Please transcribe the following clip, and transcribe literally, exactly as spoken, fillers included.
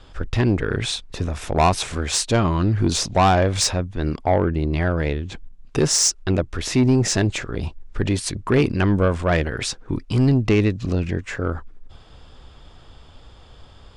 pretenders to the Philosopher's Stone, whose lives have been already narrated. This and the preceding century produced a great number of writers who inundated literature